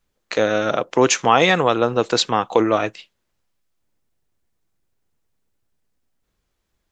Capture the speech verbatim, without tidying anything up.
كابروتش معين ولا انت بتسمع كله عادي؟